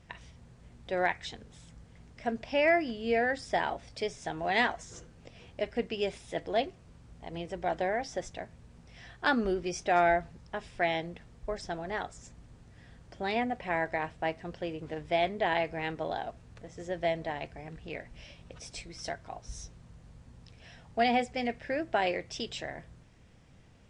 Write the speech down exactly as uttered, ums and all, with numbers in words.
Directions. Compare yourself to someone else. It could be a sibling, that means a brother or a sister, a movie star, a friend, or someone else. Plan the paragraph by completing the Venn diagram below. This is a Venn diagram here. It's two circles. When it has been approved by your teacher,